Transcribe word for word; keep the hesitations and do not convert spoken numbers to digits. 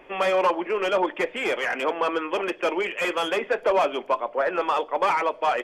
هم يروجون له الكثير، يعني هم من ضمن الترويج أيضا ليس التوازن فقط وإنما القضاء على الطائفة.